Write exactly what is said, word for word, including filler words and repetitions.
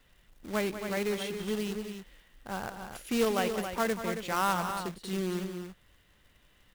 writers should really uh, feel like it's part of their job to do